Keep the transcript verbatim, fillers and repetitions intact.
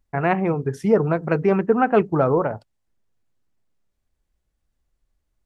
Ganaje donde sí, era una, prácticamente era una calculadora.